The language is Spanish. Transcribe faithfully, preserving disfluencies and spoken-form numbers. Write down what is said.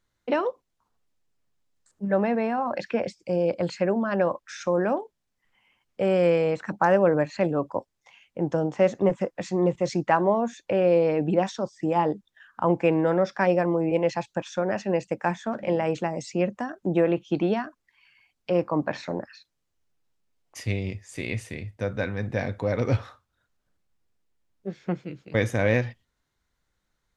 Pero no me veo, es que es- eh, el ser humano solo eh, es capaz de volverse loco. Entonces nece- necesitamos eh, vida social, aunque no nos caigan muy bien esas personas, en este caso, en la isla desierta, yo elegiría eh, con personas. Sí, sí, sí, totalmente de acuerdo. Pues a ver.